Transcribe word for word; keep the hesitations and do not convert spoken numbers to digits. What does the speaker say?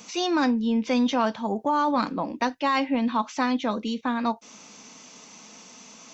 斯文現正在土瓜灣龍德街勸學生早啲返屋